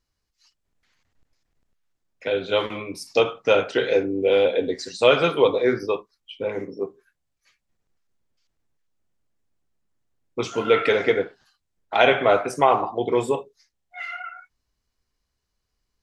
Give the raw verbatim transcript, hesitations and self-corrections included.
كجيم ستات الاكسرسايزز ولا ايه بالظبط؟ مش فاهم بالظبط. مش بقول لك كده كده. عارف، ما تسمع عن محمود رزة؟